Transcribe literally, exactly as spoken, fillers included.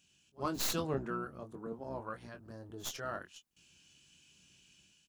One cylinder of the revolver had been discharged.